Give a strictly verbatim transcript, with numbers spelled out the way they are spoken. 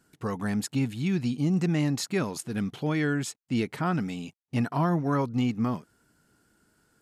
Programs give you the in-demand skills that employers, the economy, and our world need most.